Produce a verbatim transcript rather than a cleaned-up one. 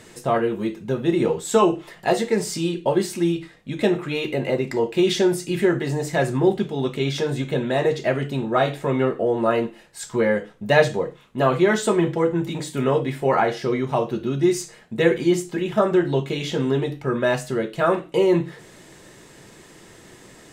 Started with the video. So as you can see, obviously you can create and edit locations. If your business has multiple locations, you can manage everything right from your online Square dashboard. Now here are some important things to know before I show you how to do this. There is three hundred location limit per master account, and